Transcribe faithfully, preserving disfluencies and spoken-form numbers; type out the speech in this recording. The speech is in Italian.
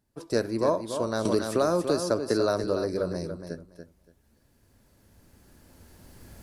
Ti arrivò suonando il flauto e saltellando allegramente.